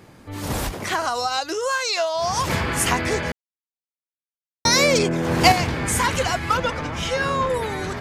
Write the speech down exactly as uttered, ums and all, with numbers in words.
変わるわよ。さくえさくらももこヒュー